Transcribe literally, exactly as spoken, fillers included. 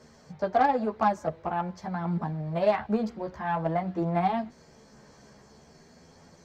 สตราอายุแปดสิบสามชนะมันเนี่ยมีชมุทาวัลันตินา